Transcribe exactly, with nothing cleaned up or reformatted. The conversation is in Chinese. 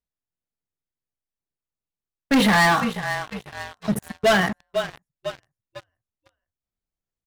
为啥呀？为啥呀？为啥呀？好奇怪。